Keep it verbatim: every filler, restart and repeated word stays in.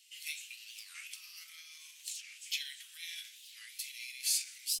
Jerry Duran, nineteen eighty-six.